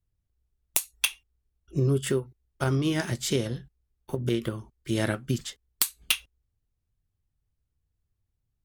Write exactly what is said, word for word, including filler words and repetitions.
Nucu pa mia acel obedo pyera abic.